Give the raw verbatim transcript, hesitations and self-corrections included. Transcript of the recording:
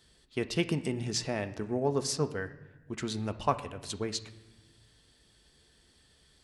He had taken in his hand the roll of silver which was in the pocket of his waistcoat.